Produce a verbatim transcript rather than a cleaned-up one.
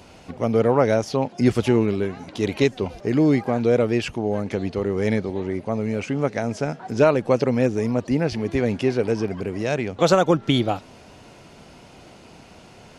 Quando ero ragazzo io facevo il chierichetto e lui, quando era vescovo anche a Vittorio Veneto, così, quando veniva su in vacanza, già alle quattro e mezza di mattina si metteva in chiesa a leggere il breviario. Cosa la colpiva?